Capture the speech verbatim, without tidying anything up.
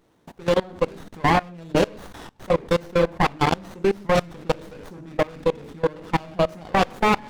feel what it's drawing your lips. So it's still quite nice. So this range of lipsticks will be very good if your hair hasn't like that.